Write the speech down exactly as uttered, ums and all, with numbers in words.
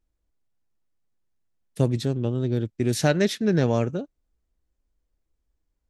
Tabii canım, bana da garip geliyor. Sende şimdi ne vardı?